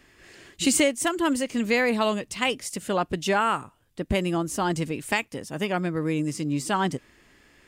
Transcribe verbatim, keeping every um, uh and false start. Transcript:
She said sometimes it can vary how long it takes to fill up a jar, depending on scientific factors. I think I remember reading this in New Scientist.